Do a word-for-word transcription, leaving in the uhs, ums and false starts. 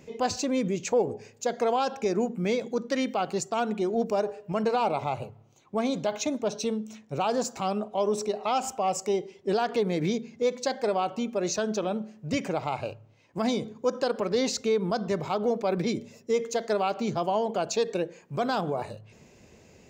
पश्चिमी विक्षोभ चक्रवात के रूप में उत्तरी पाकिस्तान के ऊपर मंडरा रहा है। वहीं दक्षिण पश्चिम राजस्थान और उसके आसपास के इलाके में भी एक चक्रवाती परिसंचलन दिख रहा है। वहीं उत्तर प्रदेश के मध्य भागों पर भी एक चक्रवाती हवाओं का क्षेत्र बना हुआ है।